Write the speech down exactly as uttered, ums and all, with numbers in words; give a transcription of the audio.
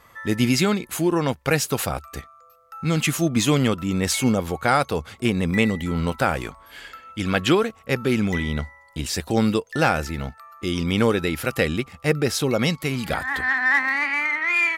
Le divisioni furono presto fatte. Non ci fu bisogno di nessun avvocato e nemmeno di un notaio. Il maggiore ebbe il mulino, il secondo l'asino e il minore dei fratelli ebbe solamente il gatto.